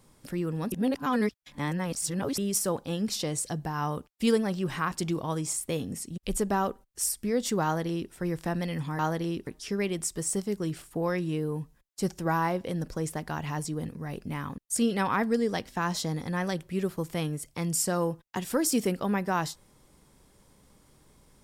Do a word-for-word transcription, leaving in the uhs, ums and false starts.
for you in one minute counter, and I should not be so anxious about feeling like you have to do all these things. It's about spirituality for your feminine heart, curated specifically for you to thrive in the place that God has you in right now. See, now I really like fashion and I like beautiful things. And so at first you think, oh my gosh,